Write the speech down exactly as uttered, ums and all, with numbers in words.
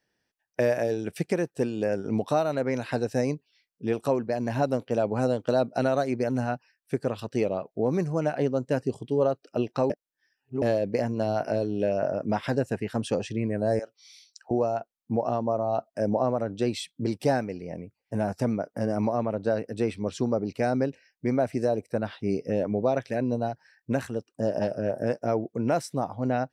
آآ فكرة ال المقارنة بين الحدثين للقول بأن هذا انقلاب وهذا انقلاب، أنا رأيي بأنها فكرة خطيرة، ومن هنا أيضًا تأتي خطورة القول آآ بأن ال ما حدث في خمسة وعشرين يناير هو مؤامرة مؤامرة جيش بالكامل، يعني أنها تم أنها مؤامرة جيش مرسومة بالكامل بما في ذلك تنحي مبارك، لأننا نخلط أو نصنع هنا